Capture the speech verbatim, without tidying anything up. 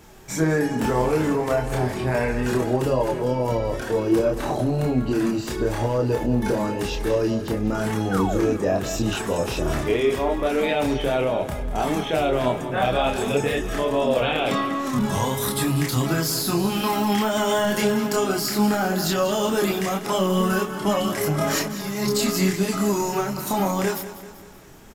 سنجاقی رو مطرح کردی رو خود آقا باید خون گریست به حال اون دانشگاهی که من موضوع درسیش باشم. پیغام برای عموشهرام عموشهرام تولدت مبارک. آخ جون تابستون اومدیم تابستون هر جا بریم پا به پا یه چیزی بگو من خماره